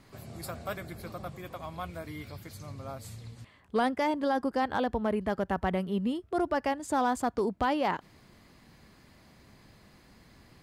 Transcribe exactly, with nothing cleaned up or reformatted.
wisata dan objek wisata tapi tetap aman dari covid sembilan belas. Langkah yang dilakukan oleh pemerintah Kota Padang ini merupakan salah satu upaya